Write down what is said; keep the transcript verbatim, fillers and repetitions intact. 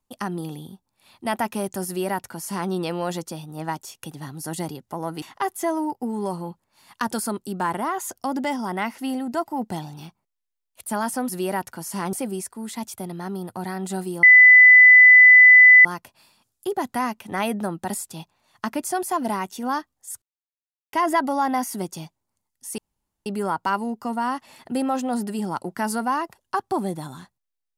a milí. Na takéto zvieratko sa ani nemôžete hnevať, keď vám zožerie polovicu a celú úlohu. A to som iba raz odbehla na chvíľu do kúpeľne. Chcela som zvieratko sa si vyskúšať ten mamin oranžový lak. Iba tak, na jednom prste. A keď som sa vrátila, skaza bola na svete. Sibila Pavúková by možno zdvihla ukazovák a povedala: